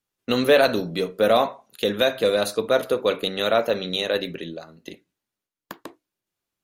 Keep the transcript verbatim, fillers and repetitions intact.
Non v'era dubbio, però, che il vecchio aveva scoperto qualche ignorata miniera di brillanti.